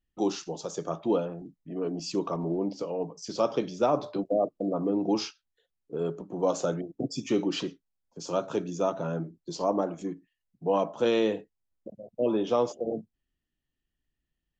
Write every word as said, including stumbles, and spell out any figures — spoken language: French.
gauche. Bon, ça, c'est partout, hein. Même ici au Cameroun, ce sera très bizarre de te voir prendre la main gauche euh, pour pouvoir saluer, même si tu es gaucher. Ce sera très bizarre quand même. Ce sera mal vu. Bon, après, les gens sont...